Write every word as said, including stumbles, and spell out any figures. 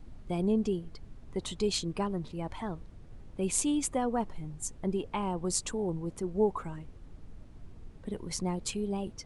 Then indeed, the tradition gallantly upheld, they seized their weapons and the air was torn with the war cry. But it was now too late.